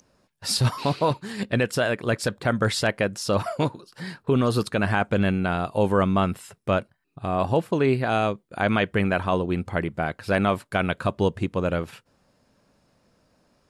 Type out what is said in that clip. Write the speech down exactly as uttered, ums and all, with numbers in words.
So, and it's like, like September second. So who knows what's going to happen in uh, over a month. But uh, hopefully uh, I might bring that Halloween party back, because I know I've gotten a couple of people that have